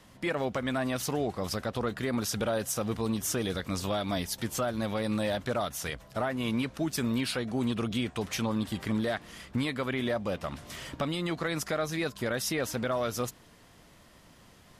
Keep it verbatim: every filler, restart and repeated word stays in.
Первое упоминание сроков, за которые Кремль собирается выполнить цели так называемой специальной военной операции. Ранее ни Путин, ни Шойгу, ни другие топ-чиновники Кремля не говорили об этом. По мнению украинской разведки, Россия собиралась заставить